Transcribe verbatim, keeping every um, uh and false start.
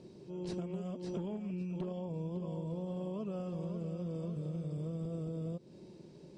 تنعم دارد.